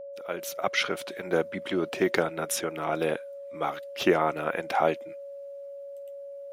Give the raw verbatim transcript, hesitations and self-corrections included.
als Abschrift in der Biblioteca Nazionale Marciana enthalten.